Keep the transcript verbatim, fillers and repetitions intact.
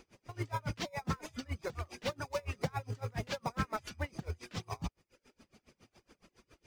Only got a pair of my sneakers. Wonder where he got them because I hear behind my speakers.